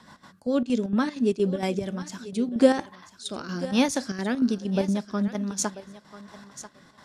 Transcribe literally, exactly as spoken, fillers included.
Aku di rumah jadi belajar masak juga, soalnya sekarang jadi banyak konten masak